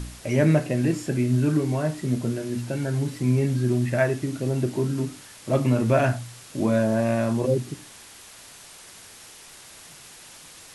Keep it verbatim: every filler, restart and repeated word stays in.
ايام ما كان لسه بينزلوا المواسم وكنا بنستنى الموسم ينزل ومش عارف ايه والكلام ده كله. راجنر بقى ومراته.